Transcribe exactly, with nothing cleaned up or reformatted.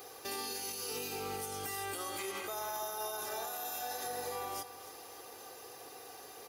No goodbyes.